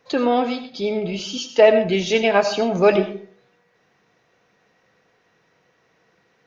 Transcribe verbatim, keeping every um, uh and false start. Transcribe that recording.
Fortement victime du système des générations volées.